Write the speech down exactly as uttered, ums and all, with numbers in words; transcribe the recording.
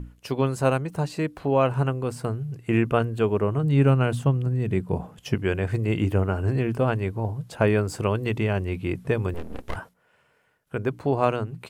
죽은 사람이 다시 부활하는 것은 일반적으로는 일어날 수 없는 일이고 주변에 흔히 일어나는 일도 아니고 자연스러운 일이 아니기 때문입니다. 그런데 부활은